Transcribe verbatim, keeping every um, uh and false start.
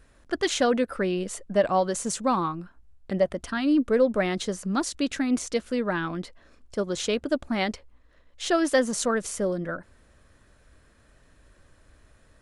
But the show decrees that all this is wrong, and that the tiny brittle branches must be trained stiffly round till the shape of the plant shows as a sort of cylinder.